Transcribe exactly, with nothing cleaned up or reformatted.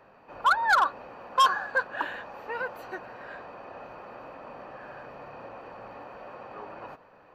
Ah! Fett!